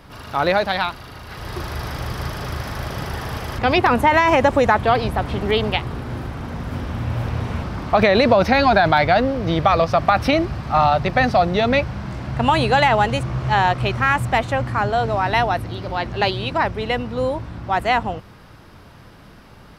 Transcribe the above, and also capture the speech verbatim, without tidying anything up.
啊，你可以睇下。咁呢堂車咧，係都配搭咗二十寸 rim 嘅。OK， 呢部車我哋係賣緊二百六十八千，啊 depends on year make。咁我如果你係揾啲誒其他 special colour 嘅話咧，或者或例如呢個係 brilliant blue 或者係紅。